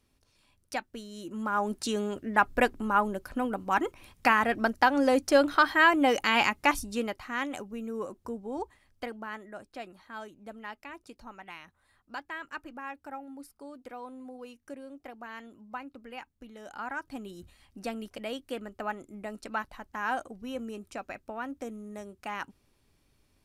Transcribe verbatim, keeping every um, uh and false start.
จับปีเมาจึงดับปรึกเมาในขนมดำบอนการรถบรรทุกเลยเชิงห่อห้าวในไออากาศเย็นทานวินูกูบูตระบานโดยจันหายดำนาการจิตธรรมดาบัตามอภิบาลกรงมุสกูโดรนมวยเครื่องตระบานบันตุเละปิเลอรัฐนียังนี้ก็ได้เกณฑ์บรรทวันดังจะบาทาตาเวียเมียนจอบไปป้อนตื่นหนึ่งกา